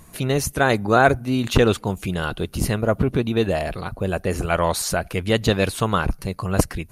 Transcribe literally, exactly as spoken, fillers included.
finestra e guardi il cielo sconfinato e ti sembra proprio di vederla, quella Tesla rossa che viaggia verso Marte con la scritta